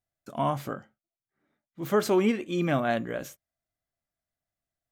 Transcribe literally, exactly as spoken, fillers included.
offer? Well, first of all, we need an email address.